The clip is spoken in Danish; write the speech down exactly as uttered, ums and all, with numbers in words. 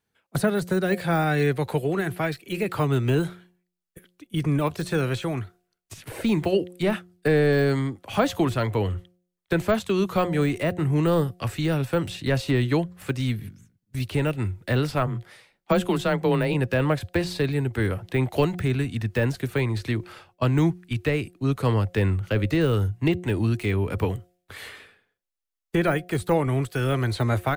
Og så er der et sted, der ikke har, hvor coronaen faktisk ikke er kommet med i den opdaterede version. Fin bro, ja. Øh, højskolesangbogen. Den første udkom jo i atten fireoghalvfems. Jeg siger jo, fordi vi kender den alle sammen. Højskolesangbogen er en af Danmarks bedst sælgende bøger. Det er en grundpille i det danske foreningsliv, og nu i dag udkommer den reviderede nittende udgave af bogen. Det, der ikke står nogen steder, men som er